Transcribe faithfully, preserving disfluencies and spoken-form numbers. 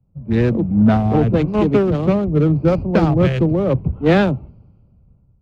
Did not. Well, Thanksgiving song, but it was definitely Stop Lift it. the Lip. Yeah.